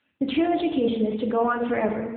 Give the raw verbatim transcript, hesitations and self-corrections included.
The true education is to go on forever.